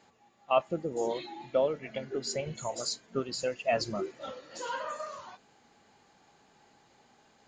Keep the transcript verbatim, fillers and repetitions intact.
After the war, Dall returned to Saint Thomas to research asthma.